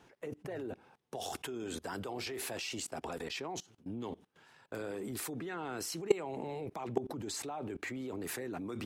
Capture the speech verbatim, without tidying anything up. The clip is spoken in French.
Est-elle porteuse d'un danger fasciste à brève échéance ? Non. Euh, il faut bien, si vous voulez, on, on parle beaucoup de cela depuis, en effet, la mobilisation